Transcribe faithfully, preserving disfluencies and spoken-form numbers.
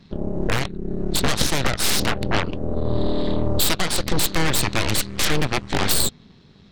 Right? So let's say that's step one. So that's a conspiracy that is kind of obvious.